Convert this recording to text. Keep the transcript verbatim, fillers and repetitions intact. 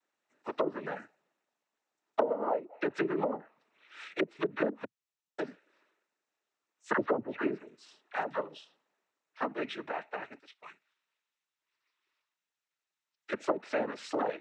How big's your backpack at this point? It's like Santa's sleigh.